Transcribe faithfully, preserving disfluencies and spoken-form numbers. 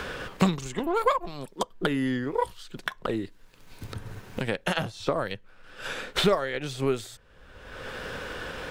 Okay, sorry. Sorry, I just was